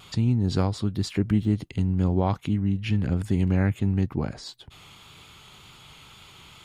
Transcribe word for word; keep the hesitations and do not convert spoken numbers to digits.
vaccine is also distributed in Milwaukee region of the American Midwest.